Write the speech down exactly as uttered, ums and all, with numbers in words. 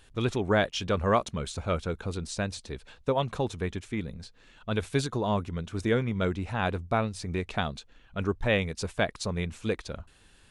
The little wretch had done her utmost to hurt her cousin's sensitive, though uncultivated feelings, and a physical argument was the only mode he had of balancing the account and repaying its effects on the inflictor.